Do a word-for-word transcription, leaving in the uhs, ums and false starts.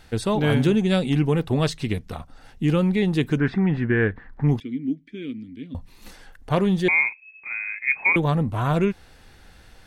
그래서 네. 완전히 그냥 일본에 동화시키겠다. 이런 게 이제 그들 식민 지배 궁극적인 목표였는데요. 바로 이제 하는 말을